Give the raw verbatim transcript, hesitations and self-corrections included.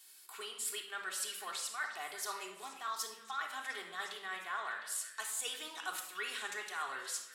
Queen Sleep Number C four Smart Bed is only one thousand five hundred ninety-nine dollars, a saving of three hundred dollars.